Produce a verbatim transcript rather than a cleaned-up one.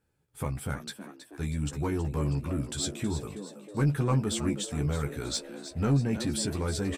Fun fact, they used whalebone glue to secure them. When Columbus reached the Americas, no native civilization